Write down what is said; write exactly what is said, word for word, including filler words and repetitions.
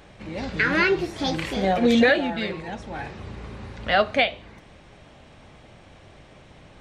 Yeah. I want to taste it. We know you do. That's why. Okay.